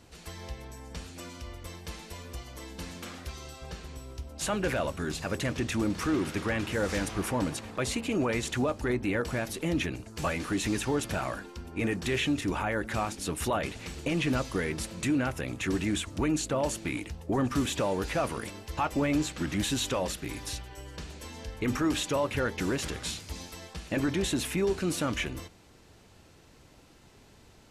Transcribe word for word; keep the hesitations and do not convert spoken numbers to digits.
Some developers have attempted to improve the Grand Caravan's performance by seeking ways to upgrade the aircraft's engine by increasing its horsepower. In addition to higher costs of flight, engine upgrades do nothing to reduce wing stall speed or improve stall recovery. Hot wings reduces stall speeds, improves stall characteristics, and reduces fuel consumption.